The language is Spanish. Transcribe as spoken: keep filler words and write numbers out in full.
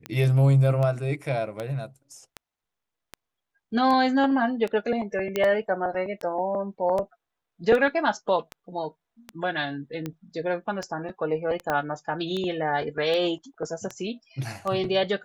Y es muy normal dedicar vallenatos. No, es normal. Yo creo que la gente hoy en día dedica más reggaetón, pop. Yo creo que más pop, como, bueno, en- en- yo creo que cuando estaba en el colegio dedicaban más Camila y Reik y cosas así. Hoy en día yo